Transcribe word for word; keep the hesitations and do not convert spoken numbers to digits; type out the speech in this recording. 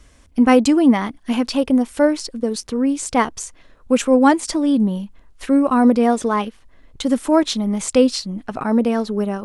And by doing that, I have taken the first of those three steps which were once to lead me, through Armadale's life, to the fortune and the station of Armadale's widow.